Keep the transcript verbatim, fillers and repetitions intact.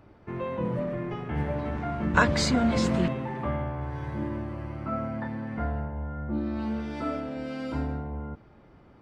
Άξιον εστί.